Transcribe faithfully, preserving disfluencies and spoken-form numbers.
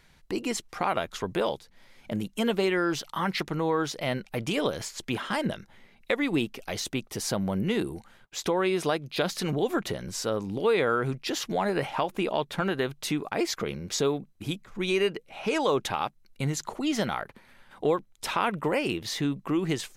biggest products were built, and the innovators, entrepreneurs, and idealists behind them. Every week, I speak to someone new. Stories like Justin Wolverton's, a lawyer who just wanted a healthy alternative to ice cream, so he created Halo Top in his Cuisinart. Or Todd Graves, who grew his